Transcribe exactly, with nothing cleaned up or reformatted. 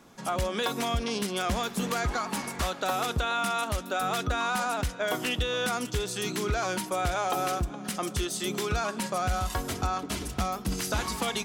I want make money, I want to buy car. Otta, otta, otta, otta. Every day I'm chasing good life fire. I'm chasing good life fire. Ah, ah. Starting for the